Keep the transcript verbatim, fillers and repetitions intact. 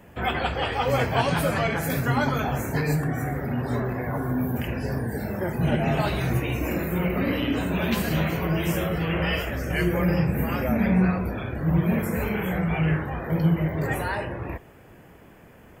I would have called somebody to drive us. Everyone